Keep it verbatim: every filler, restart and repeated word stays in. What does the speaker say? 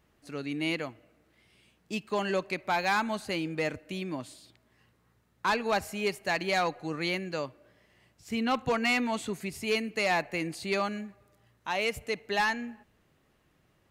nuestro dinero y con lo que pagamos e invertimos. Algo así estaría ocurriendo si no ponemos suficiente atención a este plan